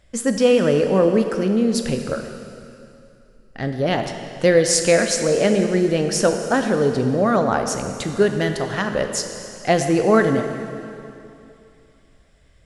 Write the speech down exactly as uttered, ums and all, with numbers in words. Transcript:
is the daily or weekly newspaper. And yet, there is scarcely any reading so utterly demoralizing to good mental habits as the ordinary